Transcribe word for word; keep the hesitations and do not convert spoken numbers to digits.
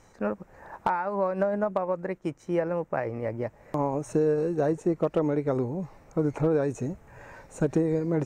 आन इन बाबद किसी पाइनि आज्ञा हाँ से जाइए कटक मेडिकल को थोड़ा जाइए